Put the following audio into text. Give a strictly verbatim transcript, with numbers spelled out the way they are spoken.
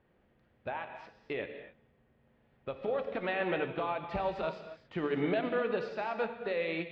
That's it. The fourth commandment of God tells us to remember the Sabbath day